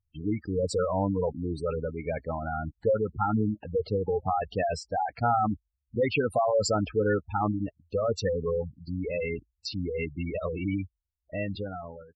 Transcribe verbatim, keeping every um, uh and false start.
weekly. That's our own little newsletter that we got going on. Go to pounding the table podcast dot com. Make sure to follow us on Twitter, Pounding the Table, D A T A B L E, and turn on alerts.